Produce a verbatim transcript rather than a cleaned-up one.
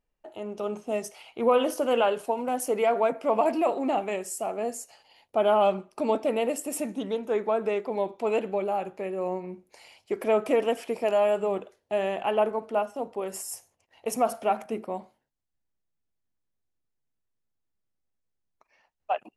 Entonces, igual esto de la alfombra sería guay probarlo una vez, ¿sabes? Para como tener este sentimiento igual de como poder volar, pero mm, yo creo que el refrigerador eh, a largo plazo pues es más práctico. Vale.